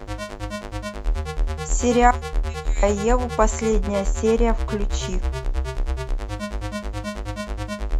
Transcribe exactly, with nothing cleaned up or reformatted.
сериал убивая еву последняя серия включи